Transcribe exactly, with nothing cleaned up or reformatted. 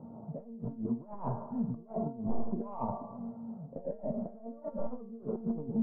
the wrath, the lightning, the God. And I know some of you are thinking,